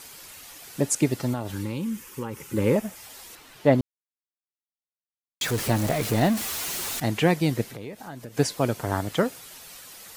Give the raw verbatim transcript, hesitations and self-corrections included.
Let's give it another name, like player. Then visual camera again, and drag in the player under this follow parameter.